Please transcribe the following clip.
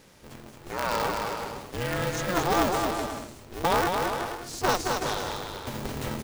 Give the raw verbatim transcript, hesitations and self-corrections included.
Here's your host, Mark Sassana.